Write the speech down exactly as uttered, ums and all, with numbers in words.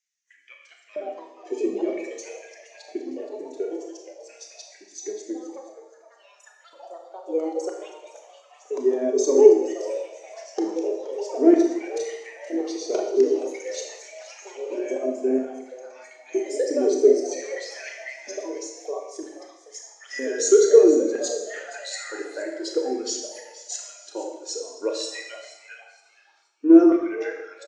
Putting the architect putting that into disgusting. Yeah, yeah, sorry. Right. Exercise. And then it's in those things. Yeah, so it's got all this effect, it's got all this top, this sort of rusty. No,